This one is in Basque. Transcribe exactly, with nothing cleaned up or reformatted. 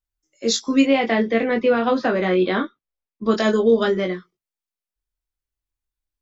Eskubidea eta alternatiba gauza bera dira? Bota dugu galdera.